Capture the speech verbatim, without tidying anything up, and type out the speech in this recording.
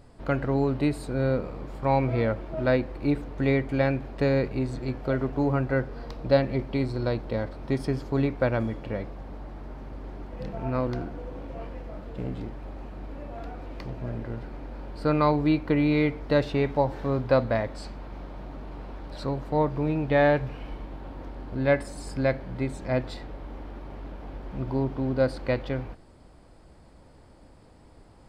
control this uh, from here. Like if plate length uh, is equal to two hundred, then it is like that. This is fully parametric. Now change it two hundred. So now we create the shape of uh, the bags. So for doing that, let's select this edge, go to the sketcher,